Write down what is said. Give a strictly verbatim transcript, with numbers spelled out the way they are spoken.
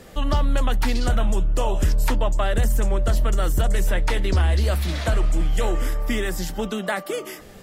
Na mesma que nada mudou. Suba, aparece, muitas pernas abrem. Se aquele Maria, fintar o buiô. Tira esses putos daqui.